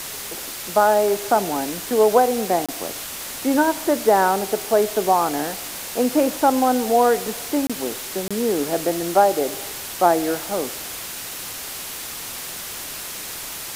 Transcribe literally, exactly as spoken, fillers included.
by someone to a wedding banquet, do not sit down at the place of honor in case someone more distinguished than you have been invited by your host.